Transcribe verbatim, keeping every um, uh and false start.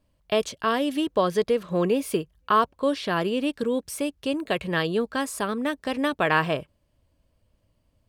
H I V positive होने से आपको शारीरिक रूप से किन कठिनाइयों का सामना करना पड़ा है?